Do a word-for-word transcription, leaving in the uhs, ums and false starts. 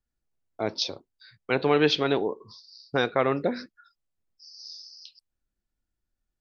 আচ্ছা, মানে তোমার বেশ মানে ও- হ্যাঁ, কারণটা?